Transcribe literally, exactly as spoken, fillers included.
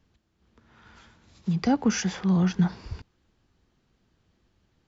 не так уж и сложно